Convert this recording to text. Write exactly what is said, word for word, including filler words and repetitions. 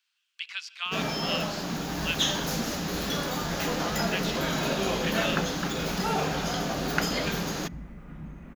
Because God loves living. That's true. It does.